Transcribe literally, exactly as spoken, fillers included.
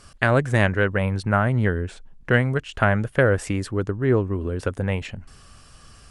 Alexandra reigns nine years, during which time the Pharisees were the real rulers of the nation.